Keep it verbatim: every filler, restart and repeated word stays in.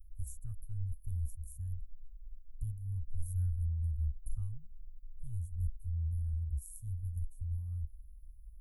He struck her in the face and said, "Did your preserver never come? He is with you now, deceiver that you are."